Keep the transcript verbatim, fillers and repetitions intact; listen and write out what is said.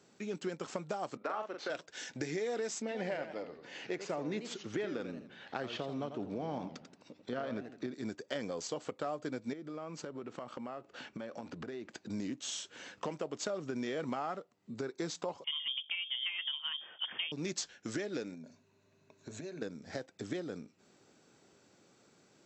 drieëntwintig van David. David zegt, de Heer is mijn herder. Ik zal niets willen. I shall not want. Ja, in het, in, in het Engels. Of vertaald in het Nederlands hebben we ervan gemaakt, mij ontbreekt niets. Komt op hetzelfde neer, maar er is toch niets willen. Willen, het willen.